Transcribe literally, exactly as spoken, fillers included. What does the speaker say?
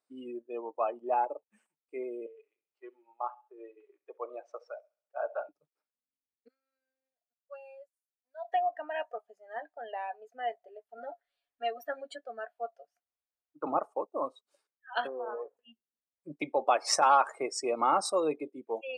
y de bailar que, que más te, te ponías a hacer cada tanto? Pues no tengo cámara profesional con la misma del teléfono. Me gusta mucho tomar fotos. ¿Tomar fotos? Ajá, eh, sí. ¿Tipo paisajes y demás o de qué tipo? Sí,